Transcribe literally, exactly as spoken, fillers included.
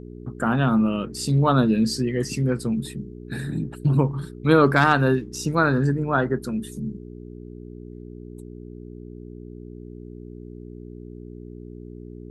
感染了新冠的人是一个新的种群，然后没有感染的新冠的人是另外一个种群。